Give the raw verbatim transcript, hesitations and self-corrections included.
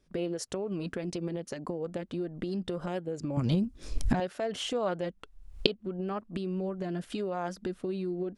Bayless told me twenty minutes ago that you had been to her this morning. I felt sure that it would not be more than a few hours before you would